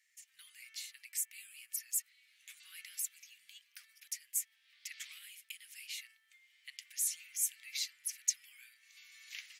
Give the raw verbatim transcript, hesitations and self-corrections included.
knowledge and experiences provide us with unique competence to drive innovation and to pursue solutions for tomorrow.